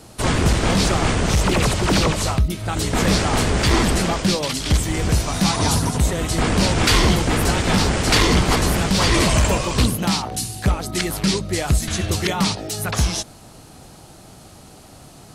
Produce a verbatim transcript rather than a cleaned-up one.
Śmierć kurcząca, nikt nam nie czeka. Każdy ma broń i żyje bez wahania. Przerwie wypowiedź, mówię zdania. Zna kogoś, kto kogo zna. Każdy jest w grupie, a życie to gra. Zacisz